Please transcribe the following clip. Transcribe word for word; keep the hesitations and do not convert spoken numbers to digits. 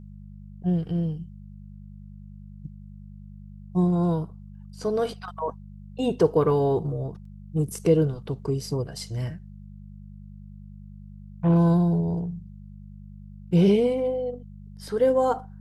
うんうん。うんうん。その人のいいところも見つけるの得意そうだしね。うん。ええ、それは